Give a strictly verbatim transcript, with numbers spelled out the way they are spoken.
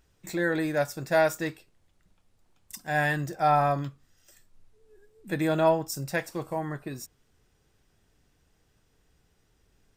clearly. That's fantastic. And um, video notes and textbook homework is